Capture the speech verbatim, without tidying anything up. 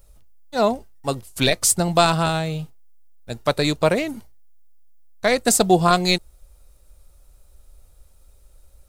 you know, mag-flex ng bahay. Nagpatayo pa rin. Kahit nasa buhangin,